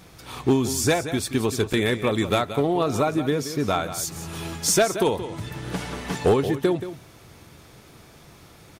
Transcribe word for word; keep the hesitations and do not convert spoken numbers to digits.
os apps que você tem aí para lidar com as adversidades. Certo? Hoje tem um